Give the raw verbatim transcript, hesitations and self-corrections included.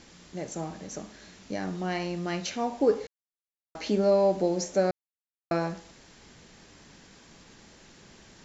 that's all that's all ya my my childhood pillow bolster